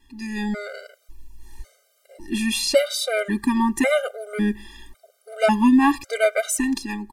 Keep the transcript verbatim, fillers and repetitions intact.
de... Je cherche le commentaire ou, le... ou la remarque de la personne qui va me